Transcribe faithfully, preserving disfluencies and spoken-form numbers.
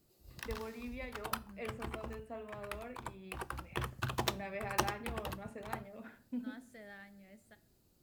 de Bolivia, yo el sazón de El Salvador y una vez al año no hace daño. No hace daño, exacto.